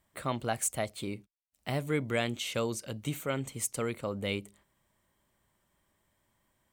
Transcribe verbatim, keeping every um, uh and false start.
complex statue. Every branch shows a different historical date.